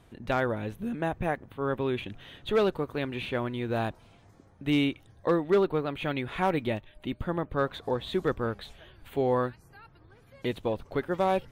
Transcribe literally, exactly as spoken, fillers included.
Die Rise, the map pack for Revolution. So really quickly, I'm just showing you that the, or really quickly, I'm showing you how to get the perma perks or super perks for. It's both quick revive